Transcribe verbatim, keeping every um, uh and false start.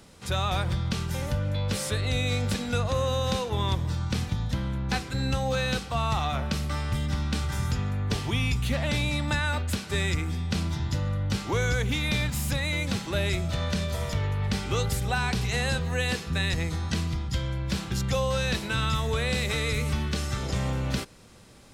Guitar, sing to no one at the Nowhere Bar. We came out today, we're here to sing and play. Looks like everything is going our way.